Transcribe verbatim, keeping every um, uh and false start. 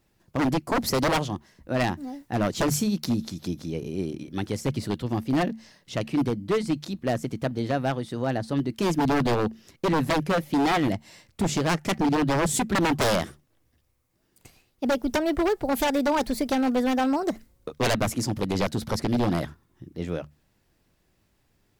Par exemple, des coupes, c'est de l'argent. Voilà. Ouais. Alors, Chelsea, qui, qui, qui, qui est Manchester, qui se retrouve en finale, chacune des deux équipes, là, à cette étape déjà, va recevoir la somme de quinze millions d'euros. Et le vainqueur final touchera quatre millions d'euros supplémentaires. Eh bien, écoute, tant mieux pour eux, pourront faire des dons à tous ceux qui en ont besoin dans le monde. Voilà, parce qu'ils sont déjà tous presque millionnaires, les joueurs.